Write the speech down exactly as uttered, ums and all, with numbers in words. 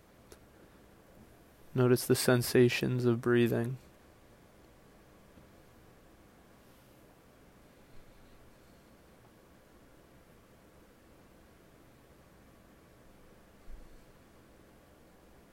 Notice the sensations of breathing.